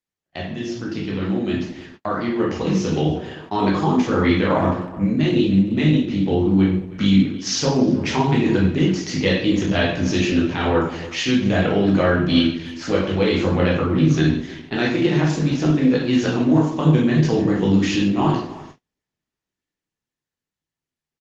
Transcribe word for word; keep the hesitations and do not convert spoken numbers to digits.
at this particular moment are irreplaceable. On the contrary, there are many, many people who would be so chomping at the bit to get into that position of power should that old guard be swept away for whatever reason. And I think it has to be something that is a more fundamental revolution, not